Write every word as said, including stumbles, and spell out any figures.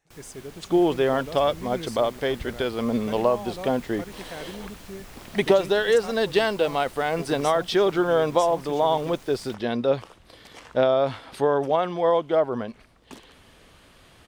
Schools, they aren't taught much about patriotism and the love of this country. Because there is an agenda, my friends, and our children are involved along with this agenda uh, for one world government.